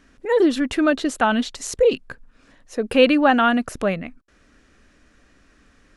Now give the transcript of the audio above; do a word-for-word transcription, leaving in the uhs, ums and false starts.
The others were too much astonished to speak. So Katie went on explaining.